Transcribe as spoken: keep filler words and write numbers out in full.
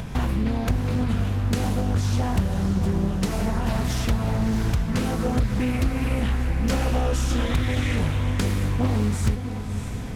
Never be, never see,